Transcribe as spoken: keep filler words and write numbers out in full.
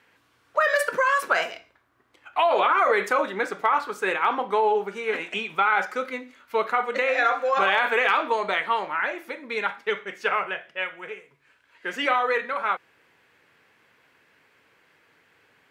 Where Mister Prosper at? Oh, I already told you. Mister Prosper said, I'm going to go over here and eat Vi's cooking for a couple days. Yeah, I'm going but home. After that, I'm going back home. I ain't fitting being out there with y'all at that wedding. Because he already know how.